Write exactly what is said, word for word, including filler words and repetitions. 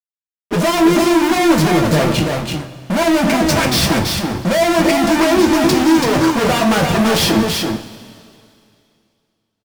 If I really know it's going to thank you, no one can touch you. No one can do anything to you without my permission.